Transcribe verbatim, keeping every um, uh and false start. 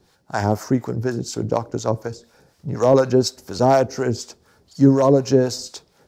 I have frequent visits to a doctor's office, neurologist, physiatrist, urologist,